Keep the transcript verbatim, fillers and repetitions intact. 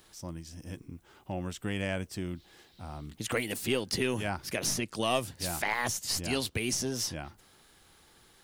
Excellent. He's hitting homers. Great attitude. Um, He's great in the field, too. Yeah. He's got a sick glove. He's yeah. fast. Steals yeah. bases. Yeah.